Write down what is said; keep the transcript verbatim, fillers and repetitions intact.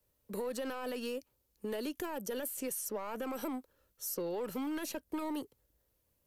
भोजनालये नलिकाजलस्य स्वादमहं सोढुं न शक्नोमि।